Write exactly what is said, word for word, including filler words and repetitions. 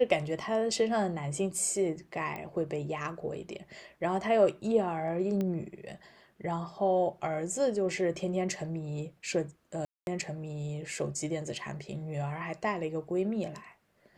感觉他身上的男性气概会被压过一点。然后他有一儿一女，然后儿子就是天天沉迷手呃天天沉迷手机电子产品，女儿还带了一个闺蜜来。